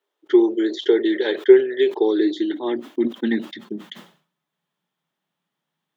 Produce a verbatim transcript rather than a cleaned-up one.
Trowbridge studied at Trinity College in Hartford, Connecticut.